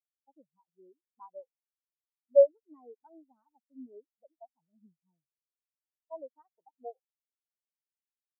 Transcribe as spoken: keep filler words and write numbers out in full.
có thể hạ dưới ba độ. Với lúc này, băng giá và sương muối vẫn có khả năng hình thành. Các nơi khác của Bắc Bộ